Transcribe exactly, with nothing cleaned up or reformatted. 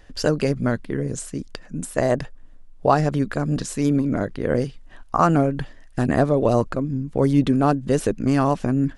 So gave Mercury a seat and said, "Why have you come to see me, Mercury? Honored and ever welcome, for you do not visit me often.